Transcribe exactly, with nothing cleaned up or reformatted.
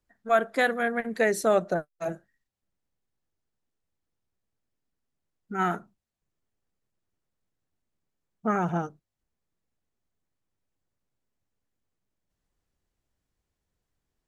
Work environment कैसा होता है? हाँ, हाँ, हाँ।